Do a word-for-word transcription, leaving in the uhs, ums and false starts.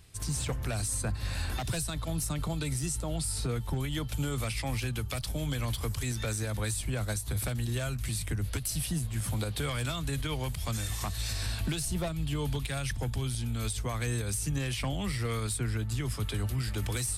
sur place. Après cinquante-cinq ans d'existence, Corio Pneus va changer de patron, mais l'entreprise basée à Bressuire reste familiale puisque le petit-fils du fondateur est l'un des deux repreneurs. Le Civam du Haut-Bocage propose une soirée ciné-échange ce jeudi au fauteuil rouge de Bressuire.